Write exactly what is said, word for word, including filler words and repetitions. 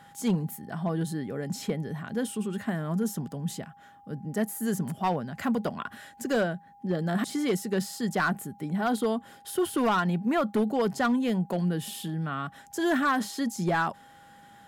镜子，然后就是有人牵着他，这叔叔就看，然后这是什么东西啊？呃，你在刺着什么花纹啊？看不懂啊。这个人呢，他其实也是个世家子弟，他就说：“叔叔啊，你没有读过张燕公的诗吗？这是他的诗集啊。”